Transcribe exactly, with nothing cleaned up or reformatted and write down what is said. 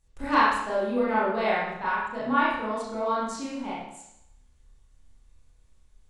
Perhaps, though, you are not aware of the fact that my curls grow on two heads.